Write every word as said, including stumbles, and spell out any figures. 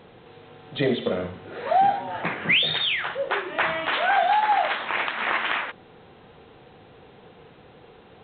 James Brown.